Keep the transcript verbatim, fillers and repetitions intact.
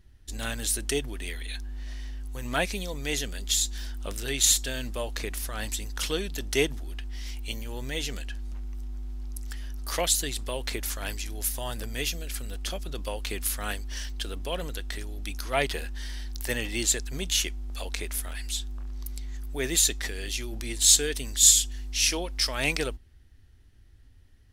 is known as the deadwood area. When making your measurements of these stern bulkhead frames, include the deadwood in your measurement. Across these bulkhead frames you will find the measurement from the top of the bulkhead frame to the bottom of the keel will be greater than it is at the midship bulkhead frames. Where this occurs, you will be inserting short triangular